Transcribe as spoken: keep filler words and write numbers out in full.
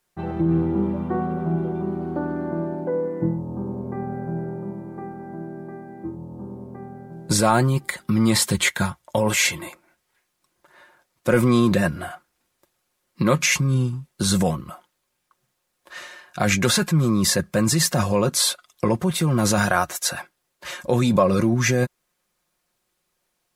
Zánik městečka Olšiny. První den. Noční zvon. Až do setmění se penzista Holec lopotil na zahrádce. Ohýbal růže,